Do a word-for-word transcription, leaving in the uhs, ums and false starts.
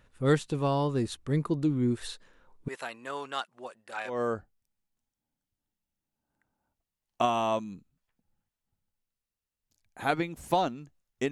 First of all, they sprinkled the roofs with I know not what dye. Or, um, having fun